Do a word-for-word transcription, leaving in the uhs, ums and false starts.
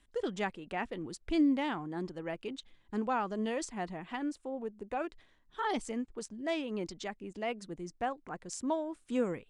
Little Jacky Gaffin was pinned down under the wreckage, and while the nurse had her hands full with the goat, Hyacinth was laying into Jacky's legs with his belt like a small fury.